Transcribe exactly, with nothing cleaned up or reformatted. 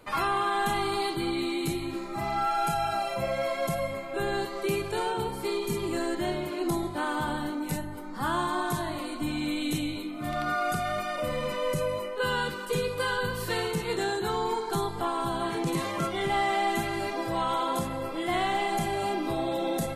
Heidi, petite fille des montagnes, Heidi, petite fée de nos campagnes, les bois, les monts,